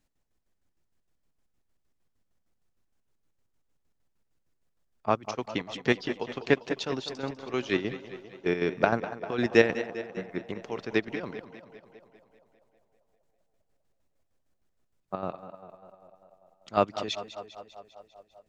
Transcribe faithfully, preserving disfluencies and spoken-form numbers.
Abi çok iyiymiş. Peki AutoCAD'te çalıştığım projeyi e, ben Poly'de e, import edebiliyor muyum? Aa, abi keşke.